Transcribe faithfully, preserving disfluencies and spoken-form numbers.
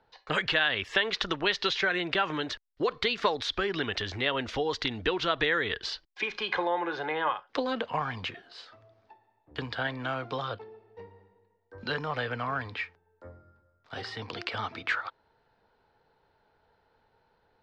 Okay, thanks to the West Australian Government, what default speed limit is now enforced in built-up areas? fifty kilometres an hour. Blood oranges contain no blood. They're not even orange. They simply can't be trusted.